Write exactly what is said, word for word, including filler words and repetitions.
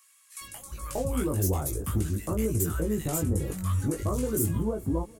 Only Level Wireless gives you unlimited anytime minutes with unlimited U S long.